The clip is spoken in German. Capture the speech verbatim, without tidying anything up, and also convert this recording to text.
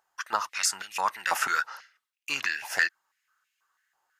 nach passenden Worten dafür. Edel fällt